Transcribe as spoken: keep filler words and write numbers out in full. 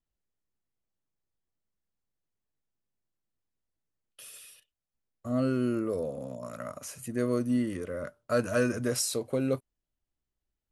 Allora, se ti devo dire, ad- ad- adesso quello